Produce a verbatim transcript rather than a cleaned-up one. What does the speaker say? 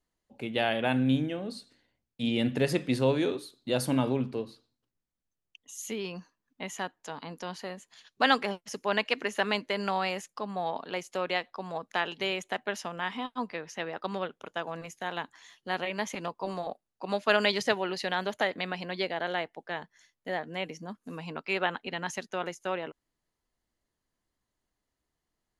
que ya eran niños y en tres episodios ya son adultos. Sí, exacto. Entonces, bueno, que se supone que precisamente no es como la historia como tal de este personaje, aunque se vea como el protagonista la, la reina, sino como cómo fueron ellos evolucionando hasta, me imagino, llegar a la época de Daenerys, ¿no? Me imagino que iban, irán a hacer toda la historia.